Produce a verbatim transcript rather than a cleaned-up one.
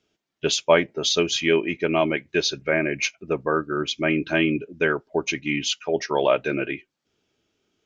Despite the socio-economic disadvantage, the Burghers maintained their Portuguese cultural identity.